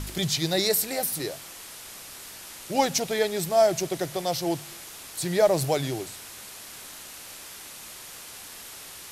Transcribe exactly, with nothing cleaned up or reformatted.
Причина есть следствие. Ой, что-то я не знаю, что-то как-то наша вот семья развалилась.